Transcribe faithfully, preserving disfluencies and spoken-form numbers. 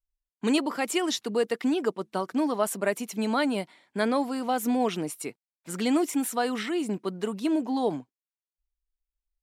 Мне бы хотелось, чтобы эта книга подтолкнула вас обратить внимание на новые возможности, взглянуть на свою жизнь под другим углом.